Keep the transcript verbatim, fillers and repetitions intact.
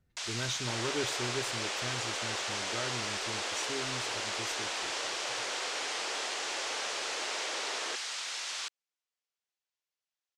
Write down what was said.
The National Weather Service and the Kansas National Guard maintain facilities at this location.